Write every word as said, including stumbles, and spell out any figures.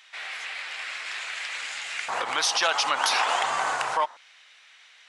A misjudgment from